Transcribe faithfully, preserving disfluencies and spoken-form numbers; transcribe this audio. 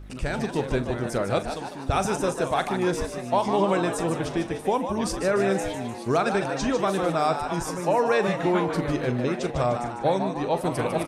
kein so Top-Ten-Potenzial hat. Das ist das der Buccaneers, auch noch einmal letzte Woche bestätigt von Bruce Arians. Running back Giovanni Bernard is already going to be a major part on the offense.